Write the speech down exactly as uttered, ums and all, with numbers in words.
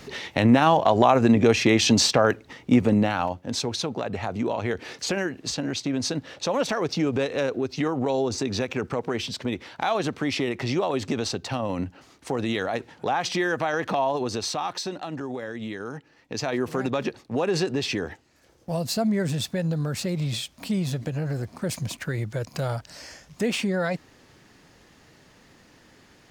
And now a lot of the negotiations start even now. And so we're so glad to have you all here. Senator, Senator Stevenson, so I want to start with you a bit, uh, with your role as the Executive Appropriations Committee. I always appreciate it because you always give us a tone for the year. I, last year, if I recall, it was a socks and underwear year, is how you refer to the budget. What is it this year? Well, some years it's been the Mercedes keys have been under the Christmas tree, but uh, this year I